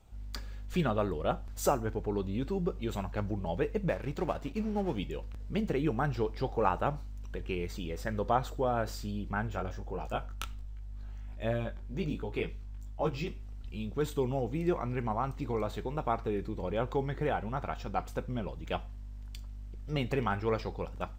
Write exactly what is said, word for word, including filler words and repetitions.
Fino ad allora, salve popolo di YouTube, io sono K V nove e ben ritrovati in un nuovo video. Mentre io mangio cioccolata, perché sì, essendo Pasqua si mangia la cioccolata, eh, vi dico che oggi in questo nuovo video andremo avanti con la seconda parte del tutorial come creare una traccia dubstep melodica mentre mangio la cioccolata.